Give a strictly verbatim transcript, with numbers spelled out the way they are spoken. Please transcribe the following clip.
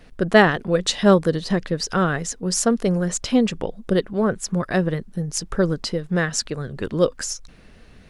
But that which held the detective's eyes was something less tangible, but at once more evident than superlative masculine good looks.